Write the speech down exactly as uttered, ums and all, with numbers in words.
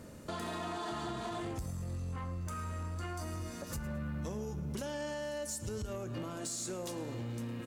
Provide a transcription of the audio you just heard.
Oh, bless the Lord, my soul,